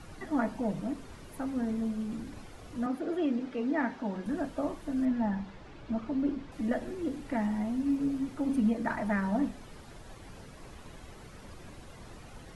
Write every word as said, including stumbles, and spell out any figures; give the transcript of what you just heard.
hát hoài cổ ấy, xong rồi nó giữ gìn những cái nhạc cổ rất là tốt, cho nên là nó không bị lẫn những cái công trình hiện đại vào ấy.